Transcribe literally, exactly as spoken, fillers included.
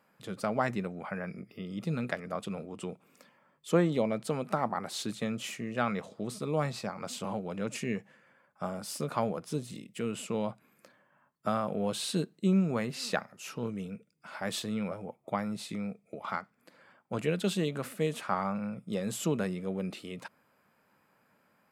就是在外地的武汉人，你一定能感觉到这种无助。所以有了这么大把的时间去让你胡思乱想的时候，我就去呃思考我自己，就是说呃我是因为想出名，还是因为我关心武汉？我觉得这是一个非常严肃的一个问题。